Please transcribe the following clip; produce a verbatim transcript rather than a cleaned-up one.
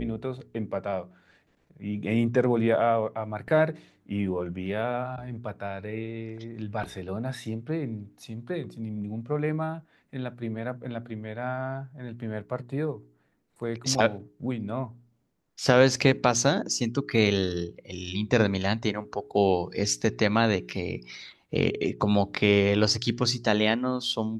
minutos empatado. Y e Inter volvía a, a marcar y volvía a empatar eh, el Barcelona siempre, en- siempre, sin ningún problema en la primera, en la primera, en el primer partido. Fue Sa- como, uy, no. ¿Sabes qué pasa? Siento que el, el Inter de Milán tiene un poco este tema de que eh, eh, como que los equipos italianos son